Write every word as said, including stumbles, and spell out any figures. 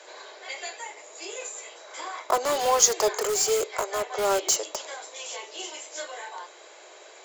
она может от друзей она плачет